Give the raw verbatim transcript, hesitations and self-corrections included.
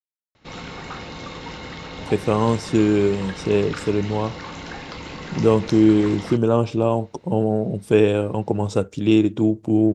Préférence, euh, c'est, c'est le noir. Donc, euh, ce mélange-là, on, on, on fait, on commence à piler le tout pour